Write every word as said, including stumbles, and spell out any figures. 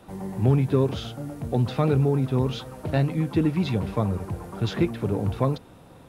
monitors, ontvangermonitors en uw televisieontvanger, geschikt voor de ontvangst